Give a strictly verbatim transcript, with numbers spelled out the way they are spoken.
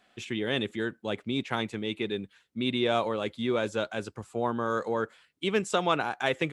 industry you're in. If you're like me trying to make it in media, or like you as a, as a performer, or even someone, I, I think